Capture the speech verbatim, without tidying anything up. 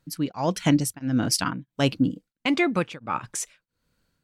we all tend to spend the most on, like meat. Enter ButcherBox.